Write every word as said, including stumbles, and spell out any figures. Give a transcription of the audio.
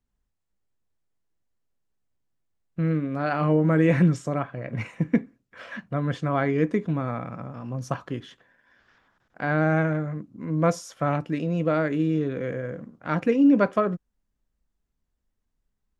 امم هو مليان الصراحة يعني. لو مش نوعيتك ما ما انصحكيش. آه بس فهتلاقيني بقى ايه، آه هتلاقيني بتفرج.